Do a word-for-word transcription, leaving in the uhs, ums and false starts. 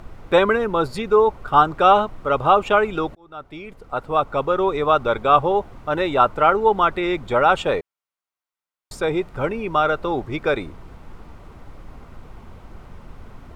તેમણે મસ્જિદો, ખાનકાહ, પ્રભાવશાળી લોકોના તીર્થ અથવા કબરો એવા દરગાહો અને યાત્રાળુઓ માટે એક જળાશય સહિત ઘણી ઇમારતો ઊભી કરી.